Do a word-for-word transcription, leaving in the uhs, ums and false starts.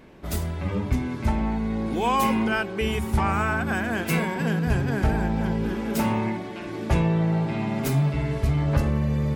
Won't that be fine?